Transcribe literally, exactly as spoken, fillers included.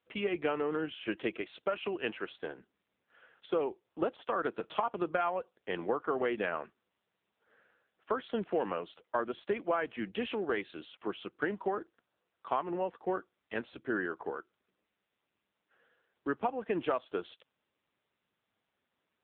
P A gun owners should take a special interest in. So let's start at the top of the ballot and work our way down. First and foremost are the statewide judicial races for Supreme Court, Commonwealth Court, and Superior Court. Republican Justice